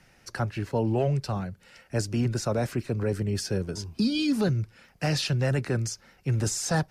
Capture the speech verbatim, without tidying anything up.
country for a long time has been the South African Revenue Service. Mm. Even as shenanigans in the S A P